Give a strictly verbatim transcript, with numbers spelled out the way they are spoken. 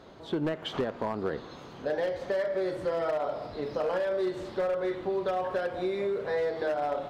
What's the next step, Andre? The next step is uh, if the lamb is going to be pulled off that ewe and uh,